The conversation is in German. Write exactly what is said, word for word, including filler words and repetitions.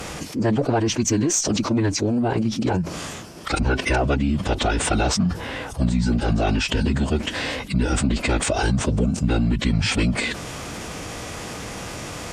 Der Lucke war der Spezialist und die Kombination war eigentlich ideal. Dann hat er aber die Partei verlassen und sie sind an seine Stelle gerückt, in der Öffentlichkeit vor allem verbunden dann mit dem Schwenk